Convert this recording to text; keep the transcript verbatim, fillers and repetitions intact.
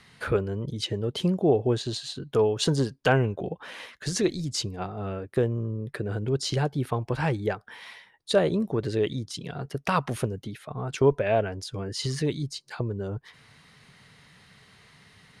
可能以前都听过，或是是都甚至担任过。可是这个义警啊，呃，跟可能很多其他地方不太一样。在英国的这个义警啊，在大部分的地方啊，除了北爱尔兰之外，其实这个义警他们呢